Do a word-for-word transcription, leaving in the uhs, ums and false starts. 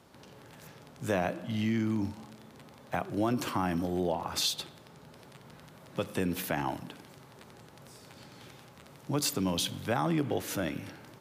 that you at one time lost, but then found? What's the most valuable thing